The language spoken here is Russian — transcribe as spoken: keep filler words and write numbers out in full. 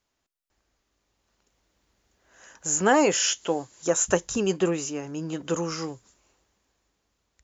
знаешь что я с такими друзьями не дружу